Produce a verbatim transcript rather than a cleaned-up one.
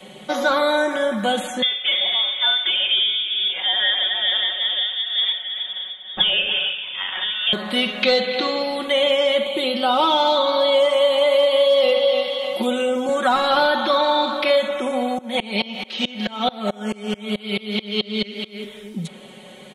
बस के तूने पिलाए, कुल मुरादों के तूने खिलाए।